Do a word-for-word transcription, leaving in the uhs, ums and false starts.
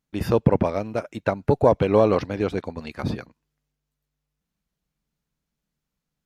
No realizó propaganda y tampoco apeló a los medios de comunicación.